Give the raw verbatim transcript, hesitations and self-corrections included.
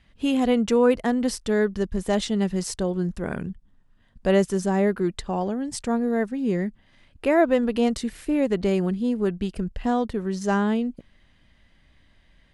He had enjoyed undisturbed the possession of his stolen throne. But as desire grew taller and stronger every year, Garabin began to fear the day when he would be compelled to resign